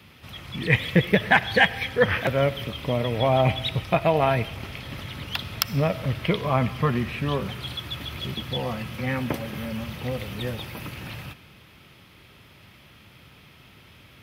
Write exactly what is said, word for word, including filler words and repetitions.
Yeah, that's right up for quite a while. While I, not, I'm pretty sure before I gamble again on what it is.